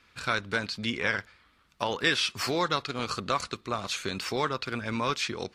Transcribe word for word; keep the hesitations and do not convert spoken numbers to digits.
bent die er al is, voordat er een gedachte plaatsvindt, voordat er een emotie op